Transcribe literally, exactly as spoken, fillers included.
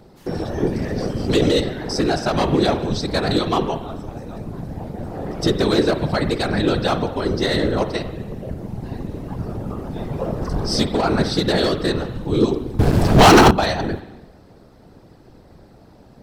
Mimi sina sababu ya kuhusika na hiyo mambo. Sitaweza kufaidika na hilo jambo kwa njia yoyote. Sikuwa na shida yote na huyu bwana ambaye ame